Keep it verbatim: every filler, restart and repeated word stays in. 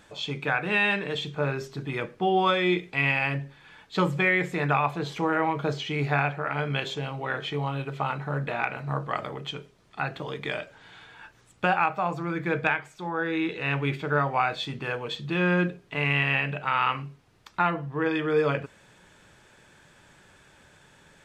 She got in and she posed to be a boy, and she was very standoffish to everyone because she had her own mission where she wanted to find her dad and her brother, which I totally get. But I thought it was a really good backstory, and we figured out why she did what she did, and um, I really, really liked it.